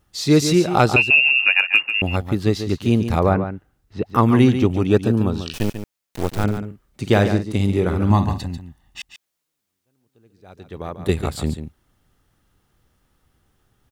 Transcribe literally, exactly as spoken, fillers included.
سیاسی آزادی محافظ یقین تھاوان زِ عملی جمہوریتن منٛز چھُنہٕ وۄتھان تِکیازِ تِہنٛدِ رہنما گژھن زیادٕ جواب دہ آسٕنۍ۔